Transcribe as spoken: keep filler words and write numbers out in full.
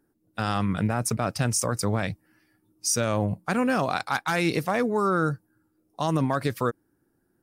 Um, and that's about ten starts away. So I don't know. I, I if I were on the market for